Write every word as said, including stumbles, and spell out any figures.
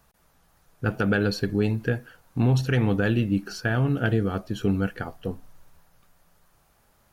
La tabella seguente mostra i modelli di Xeon arrivati sul mercato.